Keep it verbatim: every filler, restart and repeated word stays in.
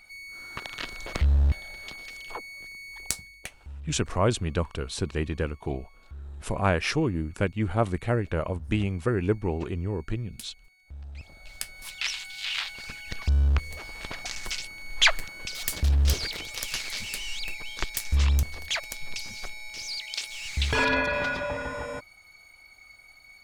"You surprise me, Doctor," said Lady Delacour, "for I assure you that you have the character of being very liberal in your opinions."